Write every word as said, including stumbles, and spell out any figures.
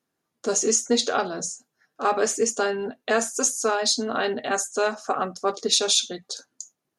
Das ist nicht alles, aber es ist ein erstes Zeichen, ein erster verantwortlicher Schritt.